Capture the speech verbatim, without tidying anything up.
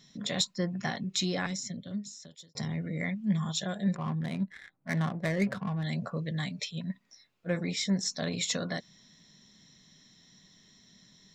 suggested that G I symptoms such as diarrhea, nausea, and vomiting are not very common in COVID nineteen, but a recent study showed that